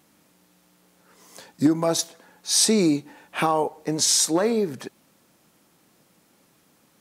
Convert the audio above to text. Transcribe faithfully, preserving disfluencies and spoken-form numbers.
You must see how enslaved